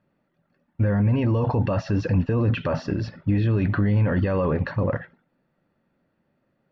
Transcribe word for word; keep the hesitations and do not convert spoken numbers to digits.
There are many local buses and village buses, usually green or yellow in color.